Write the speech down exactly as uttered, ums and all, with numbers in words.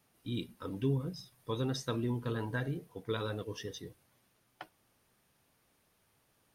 I, ambdues, poden establir un calendari o pla de negociació.